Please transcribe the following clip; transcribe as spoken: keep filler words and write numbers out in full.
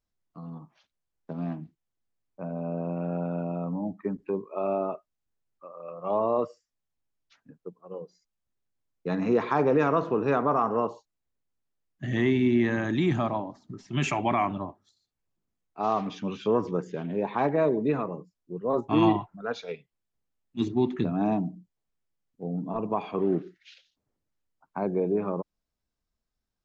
اه تمام. آه ممكن تبقى آه راس. تبقى راس. يعني هي حاجة ليها راس ولا هي عبارة عن راس؟ هي ليها راس بس مش عبارة عن راس. اه مش مش راس بس، يعني هي حاجة وليها راس والراس دي اه ملهاش عين. مظبوط كده. تمام. ومن أربع حروف. حاجة ليها راس.